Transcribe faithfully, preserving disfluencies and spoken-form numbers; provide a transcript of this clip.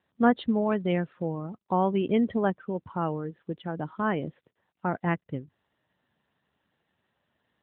Much more, therefore, all the intellectual powers which are the highest are active.